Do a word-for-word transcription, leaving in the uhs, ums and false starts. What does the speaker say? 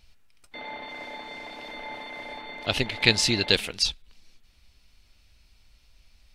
I think you can see the difference.